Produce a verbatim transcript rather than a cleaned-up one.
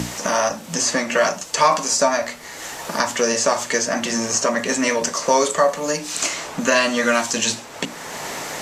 uh, the sphincter at the top of the stomach, after the esophagus empties into the stomach, isn't able to close properly, then you're going to have to just